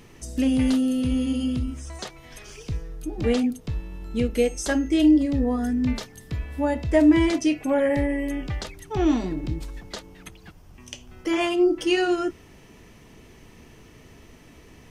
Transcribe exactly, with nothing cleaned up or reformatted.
Please, when you get something you want, what the magic word? Hmm. Thank you.